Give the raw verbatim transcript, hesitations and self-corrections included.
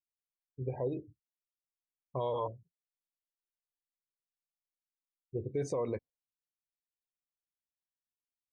دي حقيقة. اه، ده كنت لسه اقول لك.